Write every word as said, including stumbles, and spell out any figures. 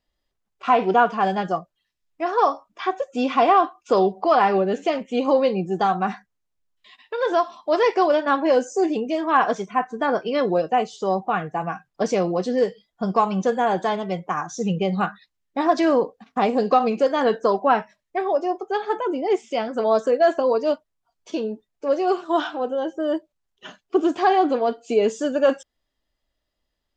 拍不到他的那种。然后他自己还要走过来我的相机后面，你知道吗？那时候我在跟我的男朋友视频电话，而且他知道的，因为我有在说话，你知道吗？而且我就是很光明正大的在那边打视频电话，然后就还很光明正大的走过来，然后我就不知道他到底在想什么，所以那时候我就挺，我就哇，我真的是不知道要怎么解释这个。